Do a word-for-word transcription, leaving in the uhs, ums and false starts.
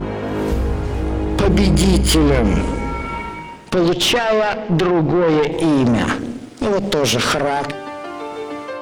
победителем получала другое имя. Ну вот тоже характер.